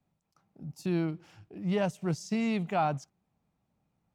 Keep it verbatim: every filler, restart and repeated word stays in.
to, yes, receive God's